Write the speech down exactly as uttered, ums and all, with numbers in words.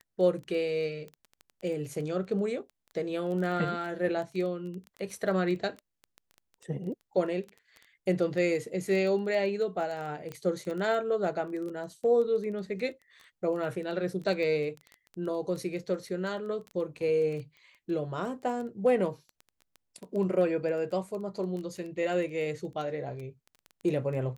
porque el señor que murió tenía una relación extramarital sí. con él. Entonces, ese hombre ha ido para extorsionarlos a cambio de unas fotos y no sé qué. Pero bueno, al final resulta que no consigue extorsionarlos porque lo matan. Bueno, un rollo, pero de todas formas todo el mundo se entera de que su padre era gay y le ponía los